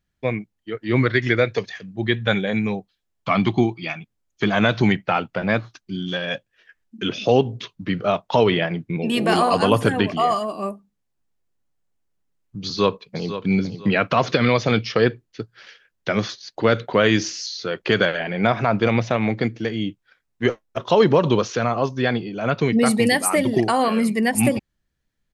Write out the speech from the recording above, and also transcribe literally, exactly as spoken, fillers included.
اصلا ي- يوم الرجل ده انتوا بتحبوه جدا لانه انتوا عندكم يعني في الاناتومي بتاع البنات ال- الحوض بيبقى قوي يعني، بيبقى اه والعضلات اوسع و- الرجل يعني. اه اه اه بالظبط يعني بالنسبه يعني بتعرفوا تعملوا مثلا شويه، تعملوا سكوات كويس كده يعني. انما احنا عندنا مثلا ممكن تلاقي بيبقى قوي برضو، بس انا قصدي يعني الاناتومي مش بتاعكم بيبقى بنفس ال عندكم اه مش بنفس